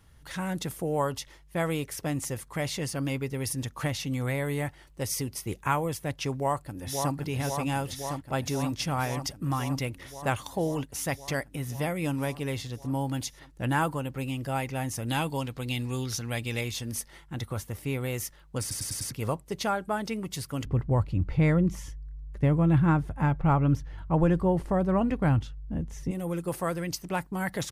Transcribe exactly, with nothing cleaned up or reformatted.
can't afford very expensive creches, or maybe there isn't a creche in your area that suits the hours that you work, and there's work somebody and helping out by doing child minding. That whole sector is very unregulated at the moment. They're now going to bring in guidelines, they're now going to bring in rules and regulations, and of course the fear is, we'll give up the child minding, which is going to put working parents, they're going to have uh, problems, or will it go further underground? It's, you know, will it go further into the black market?